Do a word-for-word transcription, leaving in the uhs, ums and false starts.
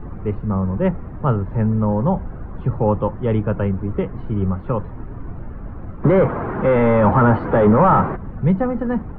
てしまうので、まず洗脳の手法とやり方について知りましょうと。で、えー、お話したいのは、めちゃめちゃね、